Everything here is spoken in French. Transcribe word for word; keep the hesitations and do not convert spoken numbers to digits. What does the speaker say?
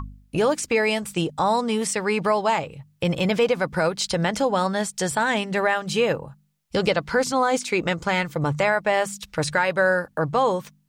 You'll experience the all-new Cerebral Way, an innovative approach to mental wellness designed around you. You'll get a personalized treatment plan from a therapist, prescriber, or both